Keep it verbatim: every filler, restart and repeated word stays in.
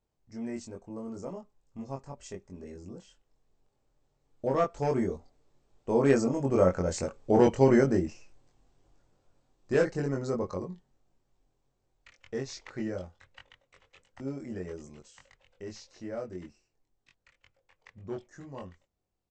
cümle içinde kullanırız ama muhatap şeklinde yazılır. Oratorio. Doğru yazımı budur arkadaşlar. Oratorio değil. Diğer kelimemize bakalım. Eşkıya. I ile yazılır. Eşkıya değil. Doküman.